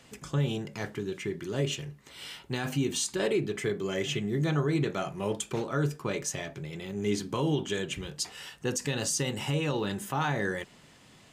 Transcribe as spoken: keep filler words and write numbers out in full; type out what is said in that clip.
clean after the tribulation. Now, if you've studied the tribulation, you're going to read about multiple earthquakes happening and these bowl judgments that's going to send hail and fire. And